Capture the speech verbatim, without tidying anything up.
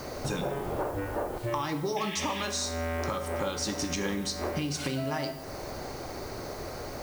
I want Thomas, puffed Percy to James. He's been late.